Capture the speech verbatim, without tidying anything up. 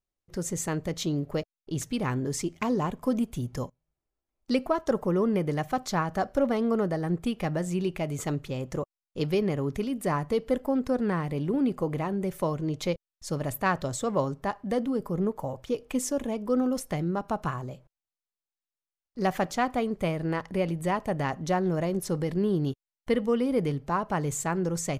sessantacinque, ispirandosi all'Arco di Tito. Le quattro colonne della facciata provengono dall'antica Basilica di San Pietro e vennero utilizzate per contornare l'unico grande fornice, sovrastato a sua volta da due cornucopie che sorreggono lo stemma papale. La facciata interna, realizzata da Gian Lorenzo Bernini per volere del Papa Alessandro settimo,